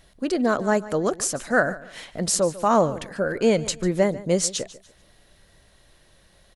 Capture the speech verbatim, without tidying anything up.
We did not like the looks of her, and so followed her in to prevent mischief.